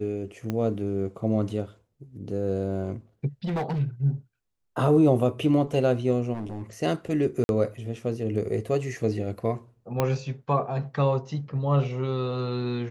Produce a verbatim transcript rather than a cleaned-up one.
de- tu vois, de, comment dire, de... Piment. Ah oui, on va pimenter la vie aux gens, donc c'est un peu le E, ouais, je vais choisir le E. Et toi, tu choisirais quoi? Moi, je suis pas un chaotique. Moi, je,